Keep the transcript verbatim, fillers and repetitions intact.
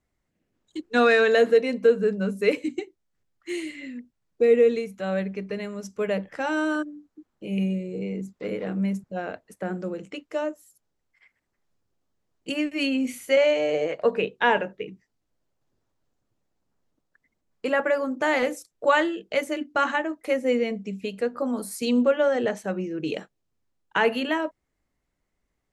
No veo la serie, entonces no sé. Pero listo, a ver qué tenemos por acá. Eh, espérame, está, está dando vuelticas. Y dice, ok, arte. Y la pregunta es, ¿cuál es el pájaro que se identifica como símbolo de la sabiduría? Águila,